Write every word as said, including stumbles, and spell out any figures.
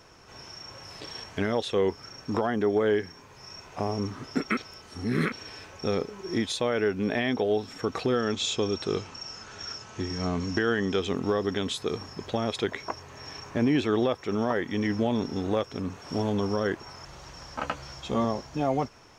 And I also grind away um, the, each side at an angle for clearance so that the, the um, bearing doesn't rub against the, the plastic. And these are left and right. You need one on the left and one on the right. So now what